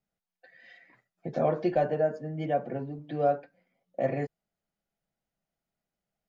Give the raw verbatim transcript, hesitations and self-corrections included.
Eta hortik ateratzen dira produktuak errezetan.